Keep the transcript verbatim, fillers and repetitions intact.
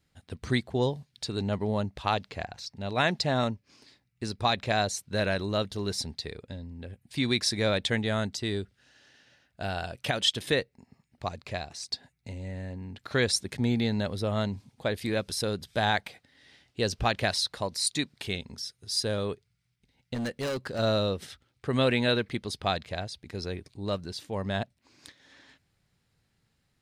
the prequel to the number one podcast. Now, Limetown is a podcast that I love to listen to. And a few weeks ago, I turned you on to uh, Couch to Fit podcast. And Chris, the comedian that was on quite a few episodes back, he has a podcast called Stoop Kings. So in the ilk of promoting other people's podcasts, because I love this format,